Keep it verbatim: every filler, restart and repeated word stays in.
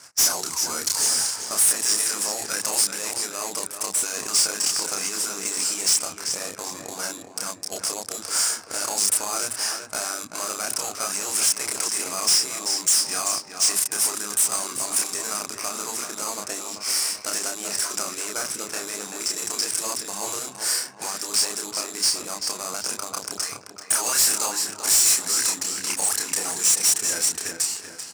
zelden gehoord. Maar feit in ieder geval, uh, dat blijkt nu wel dat, dat uh, heel Zuiderschot daar heel veel energie in stak uh, om, om hen ja, op te lappen, uh, als het ware. Uh, maar dat werd ook wel heel verstikkend op die relatie, want ja, ze heeft bijvoorbeeld aan, aan vriendinnen haar beklag erover gedaan dat hij, niet, dat hij daar niet echt goed aan meewerkte, dat hij weinig moeite deed om zich te laten behandelen, waardoor zij er ook wel een beetje ja, toch wel letterlijk aan kapot ging. En wat is er dan precies gebeurd op die, die ochtend in augustus tweeduizend twintig?